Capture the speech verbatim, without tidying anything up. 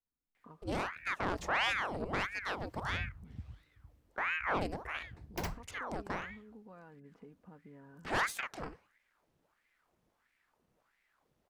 아, 그냥 좋아요. 팝팝이야 한국어야 아니면 제이팝이야?